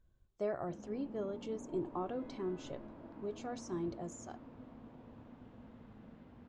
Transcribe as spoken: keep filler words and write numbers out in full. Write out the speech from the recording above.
There are three villages in Otto Township which are signed as such.